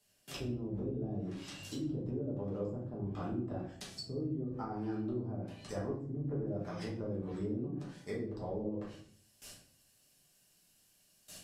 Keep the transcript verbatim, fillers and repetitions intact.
Novela y que active la poderosa campanita. Soy yo, Ana Andújar. Te hablo siempre de la tarjeta del gobierno. Es todo.